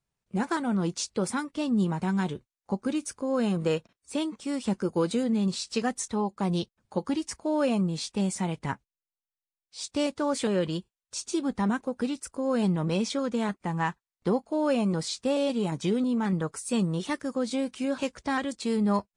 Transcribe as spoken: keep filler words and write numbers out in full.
長野のいち都さん県にまたがる国立公園でせんきゅうひゃくごじゅうねんしちがつとおかに国立公園に指定された。指定当初より秩父多摩国立公園の名称であったが、同公園の指定エリアじゅうにまんろくせんにひゃくごじゅうきゅうヘクタール中の